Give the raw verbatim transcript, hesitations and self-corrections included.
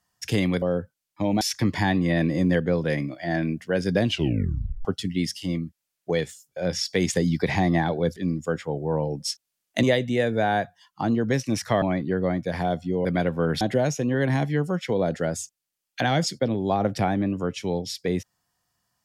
came with our home companion in their building, and residential opportunities came with a space that you could hang out with in virtual worlds. And the idea that on your business card, you're going to have your the metaverse address and you're going to have your virtual address. And I've spent a lot of time in virtual space.